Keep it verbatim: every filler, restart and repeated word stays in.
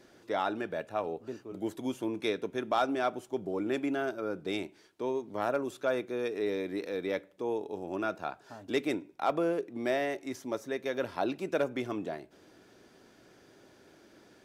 हाल में बैठा हो गुफ्तगू सुन के, तो फिर बाद में आप उसको बोलने भी ना दें, तो बहरहाल उसका एक रिएक्ट तो होना था। हाँ, लेकिन अब मैं इस मसले के अगर हल की तरफ भी हम जाएं,